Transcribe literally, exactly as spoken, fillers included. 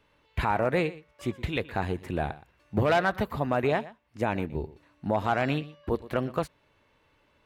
ଠାରରେ ଚିଠି ଲେଖା ହେଇଥିଲା, ଭୋଳାନାଥ ଖମାରିଆ ଜାଣିବୁ ମହାରାଣୀ ପୁତ୍ରଙ୍କ